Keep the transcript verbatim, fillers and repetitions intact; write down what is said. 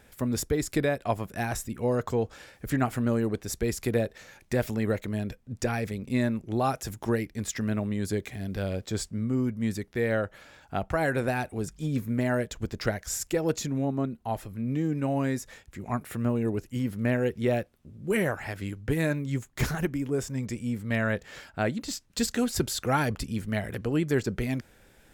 from the Space Cadet off of Ask the Oracle. If you're not familiar with the Space Cadet, definitely recommend diving in. Lots of great instrumental music and uh, just mood music there. Uh, prior to that was Eve Merritt with the track Skeleton Woman off of New Noise. If you aren't familiar with Eve Merritt yet, where have you been? You've got to be listening to Eve Merritt. Uh, you just, just go subscribe to Eve Merritt. I believe there's a band